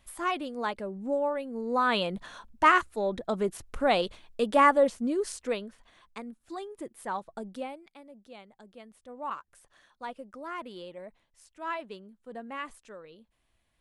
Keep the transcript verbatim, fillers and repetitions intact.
Fighting like a roaring lion, baffled of its prey, it gathers new strength and flings itself again and again against the rocks, like a gladiator striving for the mastery.